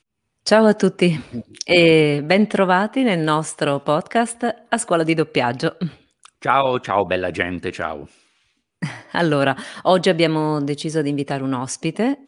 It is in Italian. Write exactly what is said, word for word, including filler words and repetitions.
Ciao a tutti e bentrovati nel nostro podcast A Scuola di Doppiaggio. Ciao, ciao bella gente, ciao. Allora, oggi abbiamo deciso di invitare un ospite